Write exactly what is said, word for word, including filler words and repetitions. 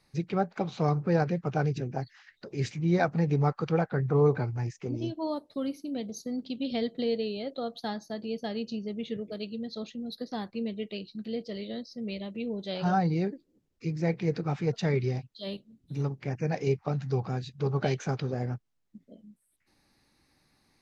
Music के बाद कब सॉन्ग पे जाते हैं पता नहीं चलता है. तो इसलिए अपने दिमाग को थोड़ा कंट्रोल करना है इसके लिए. नहीं, वो अब थोड़ी सी मेडिसिन की भी हेल्प ले रही है, तो अब साथ साथ ये सारी चीजें भी शुरू करेगी. मैं सोच रही हूँ उसके साथ ही मेडिटेशन के लिए चली जाऊँ, इससे मेरा भी हो जाएगा. हाँ ये एग्जैक्टली, ये तो काफी अच्छा आइडिया है. जाएगी. मतलब कहते हैं ना, एक पंथ दो काज, दोनों का एक साथ हो जाएगा.